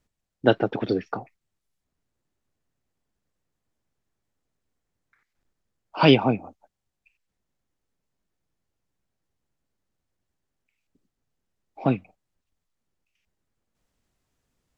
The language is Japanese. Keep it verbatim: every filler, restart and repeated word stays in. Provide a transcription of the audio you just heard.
だったってことですか？はいはいはい。はい。